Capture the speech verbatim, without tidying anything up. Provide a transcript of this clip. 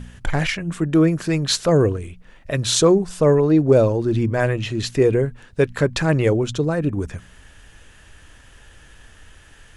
passion for doing things thoroughly, and so thoroughly well did he manage his theater that Catania was delighted with him.